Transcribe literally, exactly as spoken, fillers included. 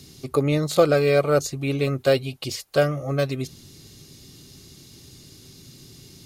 Al comienzo la guerra civil en Tayikistán, una división